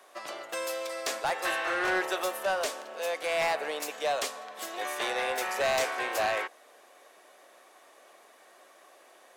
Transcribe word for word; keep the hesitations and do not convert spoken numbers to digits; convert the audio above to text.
Like those birds of a feather, they're gathering together and feeling exactly like